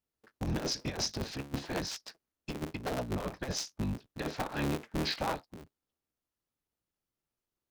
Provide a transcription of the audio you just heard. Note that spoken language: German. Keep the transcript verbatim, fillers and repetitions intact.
um das erste Filmfest im inneren Nordwesten der Vereinigten Staaten.